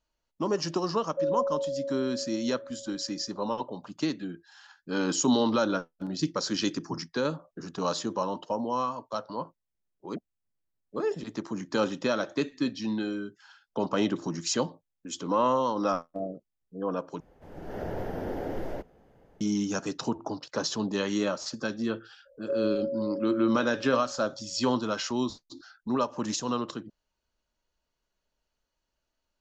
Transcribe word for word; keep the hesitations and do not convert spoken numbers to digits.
Non, mais je te rejoins rapidement quand tu dis que c'est, il y a plus de, c'est, c'est vraiment compliqué de, euh, ce monde-là de la musique parce que j'ai été producteur, je te rassure, pendant trois mois, quatre mois. Oui, oui, j'ai été producteur. J'étais à la tête d'une compagnie de production. Justement, on a, on a produit. Il y avait trop de complications derrière, c'est-à-dire euh, le, le manager a sa vision de la chose, nous, la production, on a notre